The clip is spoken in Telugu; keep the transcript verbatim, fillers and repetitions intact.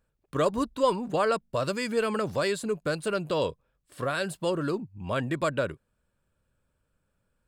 ప్రభుత్వం వాళ్ళ పదవీ విరమణ వయసును పెంచడంతో ఫ్రాన్స్ పౌరులు మండిపడ్డారు.